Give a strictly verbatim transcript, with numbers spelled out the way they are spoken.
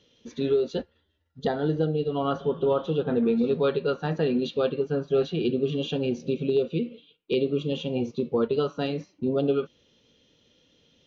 History রয়েছে। Journalism নিয়ে তোমরা অনার্স পড়তে পারছো, যেখানে বেঙ্গলি পলিটিক্যাল সায়েন্স আর ইংলিশ পলিটিক্যাল সায়েন্স রয়েছে। এডুকেশনের সঙ্গে হিস্ট্রি ফিলোসফি, এডুকেশনের সঙ্গে হিস্ট্রি পলিটিক্যাল সায়েন্স, হিউম্যান